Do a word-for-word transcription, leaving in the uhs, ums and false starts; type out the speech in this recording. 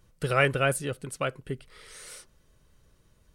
dreiunddreißig auf den zweiten Pick.